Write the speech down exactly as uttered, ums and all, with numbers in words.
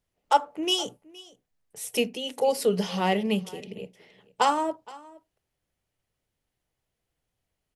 अपनी स्थिति को सुधारने के लिए आप